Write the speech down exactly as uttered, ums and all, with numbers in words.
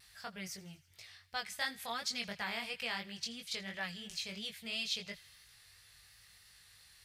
खबरें सुनिए। पाकिस्तान फौज ने बताया है कि आर्मी चीफ जनरल राहील शरीफ ने शिद्दत